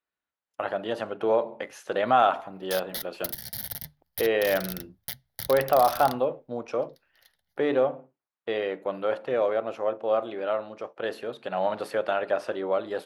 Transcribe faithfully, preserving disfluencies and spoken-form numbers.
Argentina siempre tuvo extremadas cantidades de inflación. Eh, hoy está bajando mucho, pero eh, cuando este gobierno llegó al poder liberaron muchos precios, que en algún momento se iba a tener que hacer igual, y eso